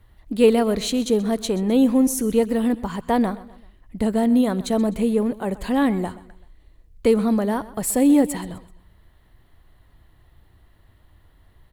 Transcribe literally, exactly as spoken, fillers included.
गेल्या वर्षी जेव्हा चेन्नईहून सूर्यग्रहण पाहताना ढगांनी आमच्यामध्ये येऊन अडथळा आणला तेव्हा मला असह्य झालं.